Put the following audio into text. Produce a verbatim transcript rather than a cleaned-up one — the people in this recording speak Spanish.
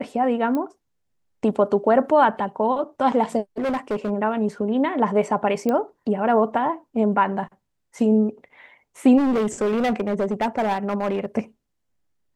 alergia, digamos, tipo tu cuerpo atacó todas las células que generaban insulina, las desapareció y ahora vos estás en banda, sin, sin la insulina que necesitas para no morirte.